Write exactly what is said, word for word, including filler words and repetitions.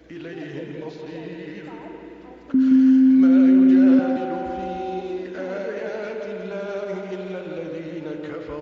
إليه المصير ما يجادل في آيات الله إلا الذين كفروا